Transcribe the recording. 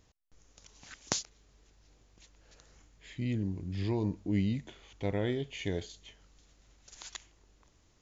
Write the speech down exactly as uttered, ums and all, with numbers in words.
фильм джон уик вторая часть